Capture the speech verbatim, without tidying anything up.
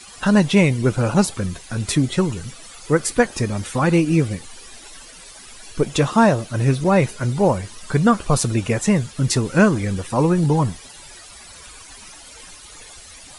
Hannah Jane, with her husband and two children, were expected on Friday evening. But Jehiel and his wife and boy could not possibly get in until early in the following morning.